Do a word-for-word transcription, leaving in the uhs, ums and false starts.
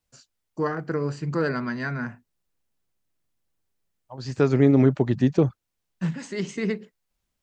cuatro o cinco de la mañana. Vamos, si estás durmiendo muy poquitito. Sí, sí.